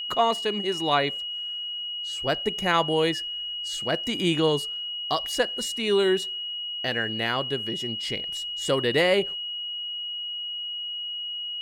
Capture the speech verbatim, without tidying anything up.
cost him his life. Swept the Cowboys, swept the Eagles, upset the Steelers, and are now division champs. So today,